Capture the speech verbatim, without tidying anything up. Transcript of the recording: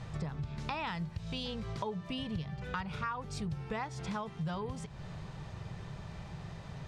and being obedient on how to best help those